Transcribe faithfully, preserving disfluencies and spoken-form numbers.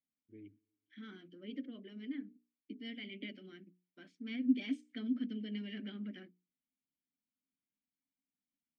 जी। हाँ, तो वही तो प्रॉब्लम है ना। इतना टैलेंट है तुम्हारे पास, मैं गैस कम खत्म करने वाला काम बता।